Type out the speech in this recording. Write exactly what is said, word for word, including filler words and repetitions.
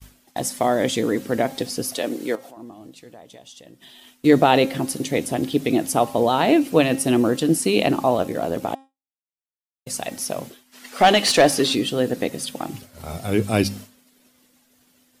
as far as your reproductive system, your hormones, your digestion. Your body concentrates on keeping itself alive when it's an emergency, and all of your other body sides. So chronic stress is usually the biggest one. Uh, I, I